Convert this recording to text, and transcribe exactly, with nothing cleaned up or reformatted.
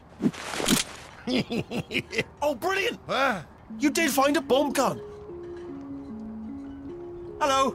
Oh, brilliant! Ah. You did find a bomb gun. Hello.